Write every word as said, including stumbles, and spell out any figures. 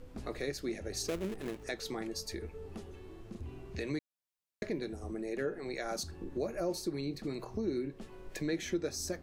Okay, so we have a seven and an x minus two. Then we second denominator and we ask what else do we need to include to make sure the second